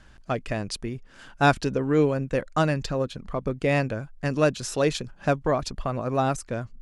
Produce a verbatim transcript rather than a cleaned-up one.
I Cairnsby, after the ruin their unintelligent propaganda and legislation have brought upon Alaska.